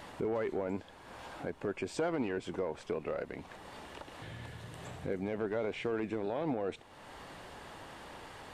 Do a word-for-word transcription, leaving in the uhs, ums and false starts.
The white one I purchased seven years ago, still driving. I've never got a shortage of lawnmowers